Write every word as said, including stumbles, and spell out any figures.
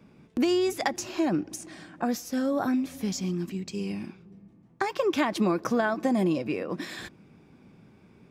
These attempts are so unfitting of you, dear. I can catch more clout than any of you.